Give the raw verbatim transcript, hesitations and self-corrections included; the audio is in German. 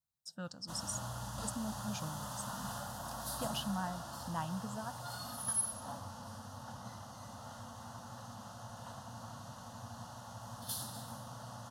wird. Also es ist, es ist eine Mischung, würde ich sagen. Habt ihr auch schon mal Nein gesagt?